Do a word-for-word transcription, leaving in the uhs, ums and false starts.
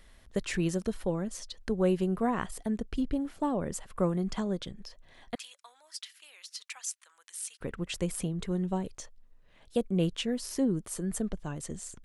The trees of the forest, the waving grass, and the peeping flowers have grown intelligent, and he almost fears to trust them with the secret which they seem to invite. Yet nature soothes and sympathizes,